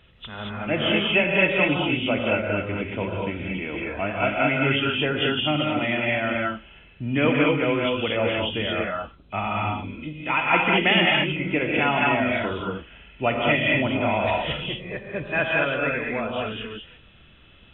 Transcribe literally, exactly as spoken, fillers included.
Um, that's, that, that's almost seems like a, like a Dakota thing to do. I, I, I mean, there's, there's a ton of land there. Nobody knows what else is there. Um, I, I can imagine you could get a town there for like ten, twenty dollars. That's how I think it was.